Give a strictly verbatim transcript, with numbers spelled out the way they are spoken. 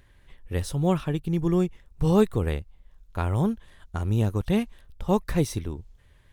ৰেচমৰ শাৰী কিনিবলৈ ভয় কৰে কাৰণ আমি আগতে ঠগ খাইছিলোঁ।